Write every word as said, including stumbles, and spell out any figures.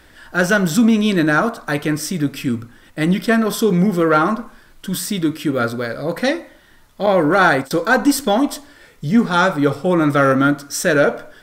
As I'm zooming in and out, I can see the cube. And you can also move around to see the cube as well, okay? All right, so at this point, you have your whole environment set up.